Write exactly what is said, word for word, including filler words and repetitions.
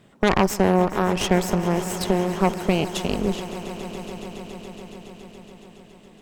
We'll also uh, share some lists to help create change.